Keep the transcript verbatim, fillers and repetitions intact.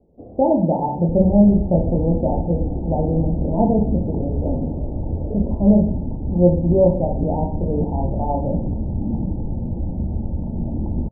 said that, but the more you start to look at his writings in other situations, it kind of reveals that he actually has all this